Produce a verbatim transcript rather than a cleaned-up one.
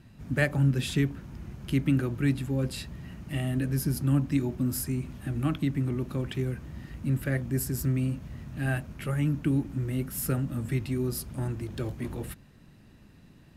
Back on the ship, keeping a bridge watch, and this is not the open sea. I'm not keeping a lookout here. In fact, this is me uh, trying to make some uh, videos on the topic of